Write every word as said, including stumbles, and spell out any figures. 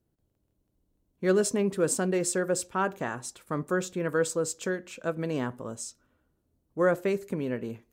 You're listening to a Sunday Service podcast from First Universalist Church of Minneapolis. We're a faith community